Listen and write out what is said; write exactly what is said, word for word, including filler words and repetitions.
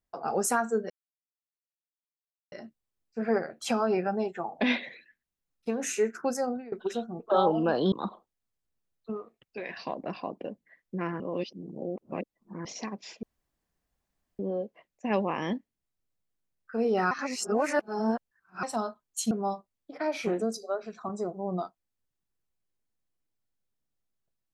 了，我下次得就是挑一个那种平时出镜率不是很高门吗？嗯，对，好的好的，那我我下次再玩。可以啊，还是都是嗯，还想请吗？一开始就觉得是长颈鹿呢。